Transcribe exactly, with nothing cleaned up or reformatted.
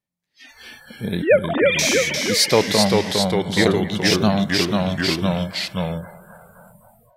istotą, istotą biologiczną, biologiczną, biologiczną.